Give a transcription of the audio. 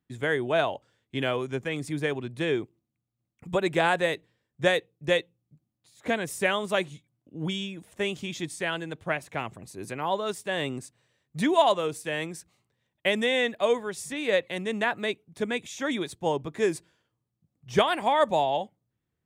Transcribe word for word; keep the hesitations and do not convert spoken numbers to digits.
very well, you know, the things he was able to do. But a guy that that that kind of sounds like we think he should sound in the press conferences and all those things, do all those things, and then oversee it, and then that make to make sure you explode. Because John Harbaugh